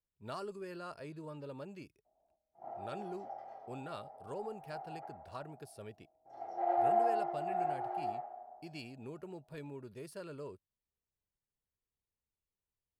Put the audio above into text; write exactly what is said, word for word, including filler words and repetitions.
నాలుగు వేల ఐదు వందల మంది నన్లు ఉన్న రోమన్ కాథలిక్ ధార్మిక సమితి, రెండువేల పన్నెండు నాటికి ఇది నూట ముప్పై మూడు దేశాలలో